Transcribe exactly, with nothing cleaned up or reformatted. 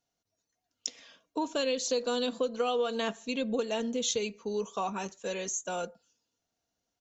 او فرشتگان خود را با نفیر بلند شیپور خواهد فرستاد.